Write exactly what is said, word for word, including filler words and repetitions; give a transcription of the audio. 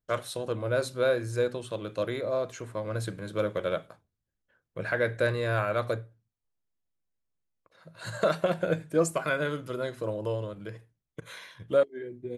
تعرف الصفات المناسبة ازاي توصل لطريقة تشوفها مناسب بالنسبة لك ولا لأ. والحاجة التانية علاقة. يا اسطى احنا هنعمل برنامج في رمضان ولا ايه؟ لا بجد.